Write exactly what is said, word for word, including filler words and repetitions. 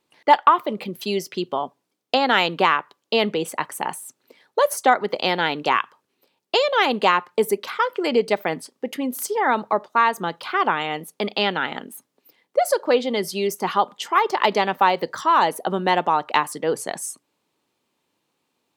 that often confuse people: anion gap and base excess. Let's start with the anion gap. Anion gap is the calculated difference between serum or plasma cations and anions. This equation is used to help try to identify the cause of a metabolic acidosis.